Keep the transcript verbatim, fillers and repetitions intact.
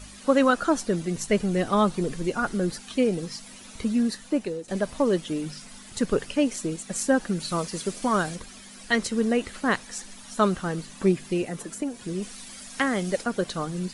for they were accustomed in stating their argument with the utmost clearness to use figures and apologies, to put cases as circumstances required, and to relate facts, sometimes briefly and succinctly, and at other times